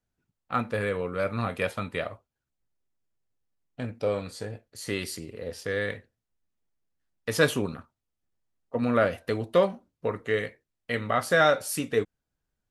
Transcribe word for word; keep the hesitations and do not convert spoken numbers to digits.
antes de volvernos aquí a Santiago. Entonces, sí, sí, ese, esa es una. ¿Cómo la ves? ¿Te gustó? Porque en base a si te